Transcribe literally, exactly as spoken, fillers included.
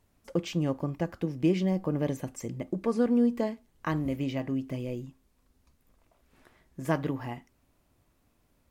Očního kontaktu v běžné konverzaci neupozorňujte a nevyžadujte jej. Za druhé.